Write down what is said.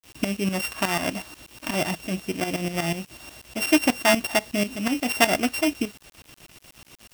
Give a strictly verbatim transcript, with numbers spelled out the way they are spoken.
making this card. I, I think you'd right anyway. It's just a fun technique, and like I said, it looks like you've